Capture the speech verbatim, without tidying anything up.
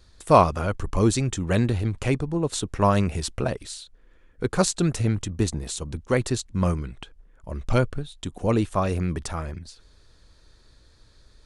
Father, proposing to render him capable of supplying his place, accustomed him to business of the greatest moment, on purpose to qualify him betimes.